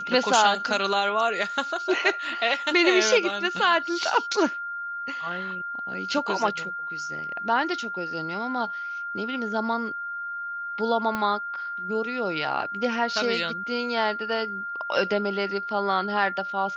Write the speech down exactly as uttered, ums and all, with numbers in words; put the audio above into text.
Gitme koşan saatim. karılar var ya. Benim işe Evet, gitme ben de. saatim tatlı. Ay Ay çok çok ama özledim. çok güzel. Ben de çok özeniyorum ama ne bileyim zaman bulamamak yoruyor ya. Bir de her Tabii şeye canım. gittiğin yerde de ödemeleri falan her defasında